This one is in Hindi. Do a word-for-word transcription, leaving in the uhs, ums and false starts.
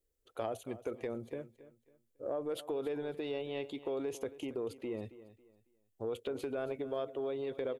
खास मित्र थे उनसे। तो अब बस कॉलेज में तो यही है कि कॉलेज तक की दोस्ती है, हॉस्टल से जाने के बाद तो वही है, फिर अब